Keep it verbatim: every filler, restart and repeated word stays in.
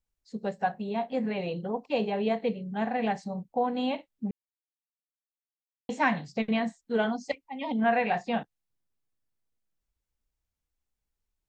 supuesta tía, y reveló que ella había tenido una relación con él de seis años, tenían, duraron seis años en una relación.